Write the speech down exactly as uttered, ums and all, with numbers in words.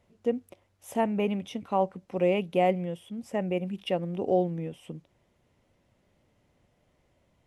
ettim. Sen benim için kalkıp buraya gelmiyorsun. Sen benim hiç yanımda olmuyorsun.